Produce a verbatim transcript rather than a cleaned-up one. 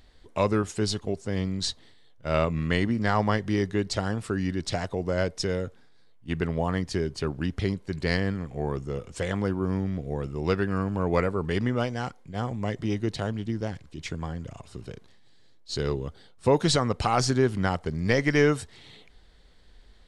other physical things, uh, maybe now might be a good time for you to tackle that. Uh, you've been wanting to, to repaint the den or the family room or the living room or whatever. Maybe might not now might be a good time to do that. Get your mind off of it. So uh, focus on the positive, not the negative.